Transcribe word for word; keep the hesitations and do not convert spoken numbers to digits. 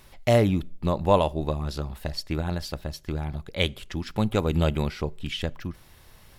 eljutna valahova az a fesztivál, lesz a fesztiválnak egy csúcspontja, vagy nagyon sok kisebb csúcs.